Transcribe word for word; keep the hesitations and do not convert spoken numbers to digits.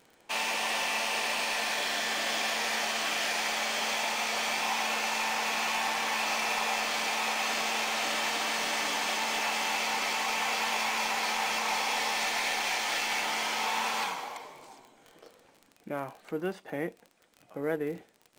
Now for this paint, already